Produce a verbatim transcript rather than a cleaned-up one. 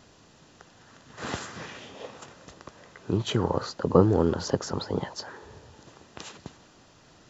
Ничего, с тобой можно сексом заняться.